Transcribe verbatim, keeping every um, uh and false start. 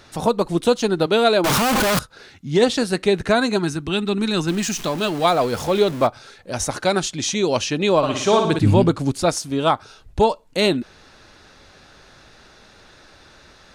לפחות בקבוצות שנדבר עליהם אחר כך, יש איזה קייד קנינגהאם, איזה ברנדון מילר, זה מישהו שאתה אומר, וואלה, הוא יכול להיות השחקן השלישי או השני או הראשון בטבעו בקבוצה סבירה. פה אין.